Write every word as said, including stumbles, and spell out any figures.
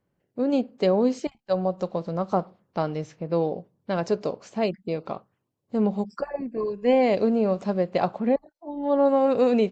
ウニって美味しいって思ったことなかったんですけど、なんかちょっと臭いっていうか。でも北海道でウニを食べて、あ、これが本物のウニ